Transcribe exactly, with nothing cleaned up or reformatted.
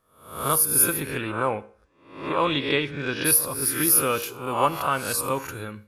Not specifically, no. He only gave me the gist of his research the one time I spoke to him.